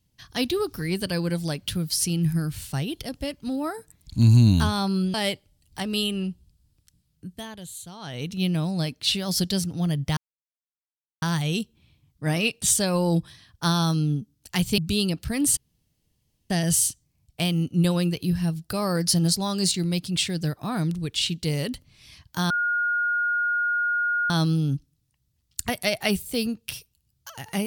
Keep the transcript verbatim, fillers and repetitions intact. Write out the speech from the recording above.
I do agree that I would have liked to have seen her fight a bit more. Mm-hmm. Um, but, I mean, that aside, you know, like, she also doesn't want to die, right? So, um, I think being a princess and knowing that you have guards, and as long as you're making sure they're armed, which she did, um, um I, I, I think... I